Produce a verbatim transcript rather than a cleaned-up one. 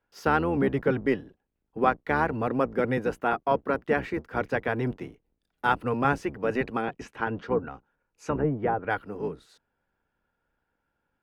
सानो medical bill वा car मर्मत गर्ने जस्ता अप्रत्याशित खर्चका निम्ति आफ्नो मासिक बजेटमा स्थान छोड्न सधैँ याद राख्नुहोस्।